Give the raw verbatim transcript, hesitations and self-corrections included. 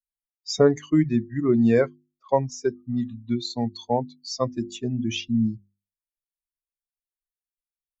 cinq rue des Bulonnières, trente-sept mille deux cent trente Saint-Étienne-de-Chigny